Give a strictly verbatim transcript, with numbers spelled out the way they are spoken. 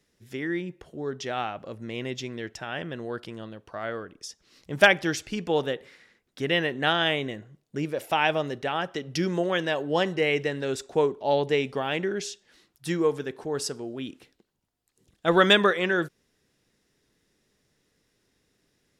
very poor job of managing their time and working on their priorities. In fact, there's people that get in at nine and leave at five on the dot that do more in that one day than those, quote, all-day grinders do over the course of a week. I remember interviewing